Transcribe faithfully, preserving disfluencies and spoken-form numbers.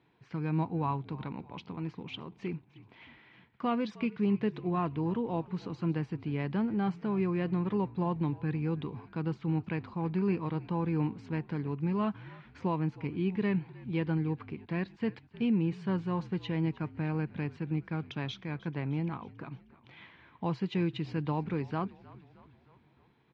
Stavljamo u autogramu, poštovani slušaoci. Klavirski kvintet u A-duru, opus osamdeset jedan, nastao je u jednom vrlo plodnom periodu, kada su mu prethodili oratorijum Sveta Ljudmila, slovenske igre, jedan ljubki tercet i misa za osvećenje kapele predsjednika Češke akademije nauka. Osjećajući se dobro i zadovoljno,